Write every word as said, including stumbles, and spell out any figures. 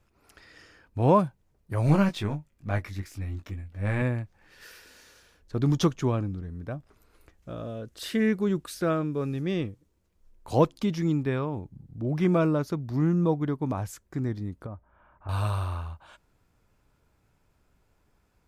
뭐 영원하죠. 마이클 잭슨의 인기는. 네. 저도 무척 좋아하는 노래입니다. 어, 칠구육삼 번님이 걷기 중인데요. 목이 말라서 물 먹으려고 마스크 내리니까 아